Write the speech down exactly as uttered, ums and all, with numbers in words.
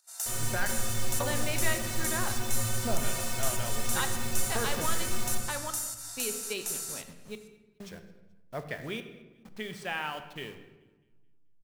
Back? Well, then maybe I screwed up. No, no, no, no. I, I wanted, I want to be a statement win. You... Okay. We to Sal too.